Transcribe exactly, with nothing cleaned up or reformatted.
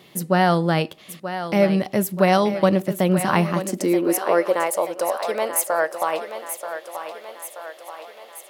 As well, like, as well, um, like, as well, um, one of the things well, that I had to do was organise all the documents for our clients.